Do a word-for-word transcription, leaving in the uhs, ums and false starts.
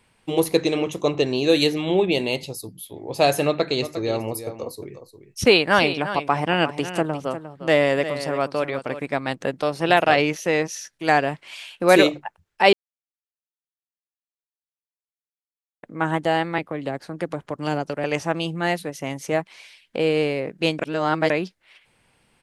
Su música tiene mucho contenido y es muy bien hecha. Su, su, o sea, se nota que ella ha estudiado música toda su vida. Sí, no, y los papás eran artistas los dos, de, de conservatorio prácticamente. Entonces la Exacto. raíz es clara. Y bueno, Sí, hay más allá de Michael Jackson, que pues por la naturaleza misma de su esencia, eh, bien lo dan ahí.